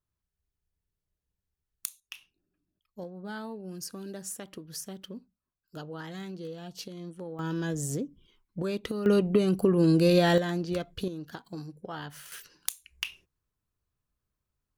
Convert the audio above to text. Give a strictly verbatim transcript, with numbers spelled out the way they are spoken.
Obubaawo bunsonda ssatu busatu nga bwa langi eya kyenvu ow'amazzi bwetooloddwa enkulungo eya langi ya ppinka omukwafu.